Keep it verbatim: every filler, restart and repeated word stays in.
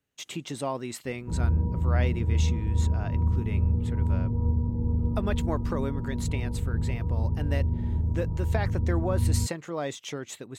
which teaches all these things on a variety of issues, uh, including sort of a a much more pro-immigrant stance, for example, and that the the fact that there was this centralized church that was